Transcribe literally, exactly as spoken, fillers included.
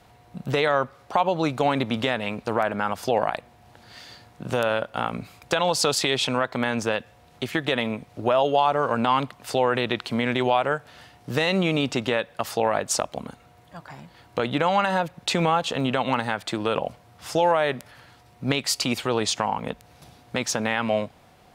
they are probably going to be getting the right amount of fluoride. The um, Dental Association recommends that if you're getting well water or non-fluoridated community water, then you need to get a fluoride supplement. Okay. But you don't want to have too much and you don't want to have too little. Fluoride makes teeth really strong. It makes enamel